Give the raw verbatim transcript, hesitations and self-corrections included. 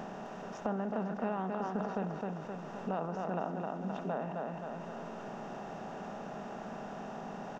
استنى، انت بتتكلم عن قصة فيلم؟ لا بس لا لا مش لاقي.